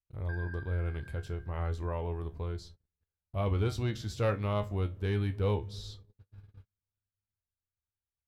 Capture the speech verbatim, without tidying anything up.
uh, a little bit late. I didn't catch it. My eyes were all over the place. Uh, but this week she's starting off with Daily Dose.